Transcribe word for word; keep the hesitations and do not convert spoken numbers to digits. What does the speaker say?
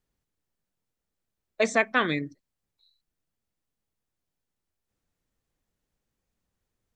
Exactamente.